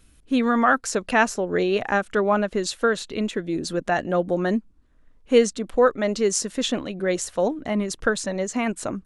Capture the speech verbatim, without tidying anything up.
He remarks of Castlereagh after one of his first interviews with that nobleman, "His deportment is sufficiently graceful, and his person is handsome."